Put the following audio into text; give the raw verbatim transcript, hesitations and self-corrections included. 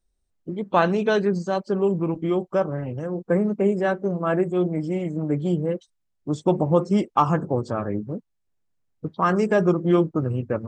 क्योंकि पानी का जिस हिसाब से लोग दुरुपयोग कर रहे हैं वो कहीं ना कहीं जाके हमारी जो निजी जिंदगी है उसको बहुत ही आहट पहुंचा रही है। तो पानी का दुरुपयोग तो नहीं करना